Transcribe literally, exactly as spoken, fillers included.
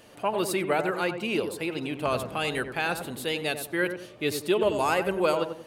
policy, rather ideals, hailing Utah's pioneer past and saying that spirit is still alive and well.